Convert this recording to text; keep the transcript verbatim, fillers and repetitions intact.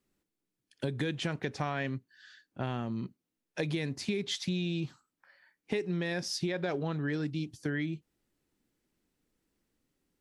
a good chunk of time. Um, again, T H T hit and miss. He had that one really deep three.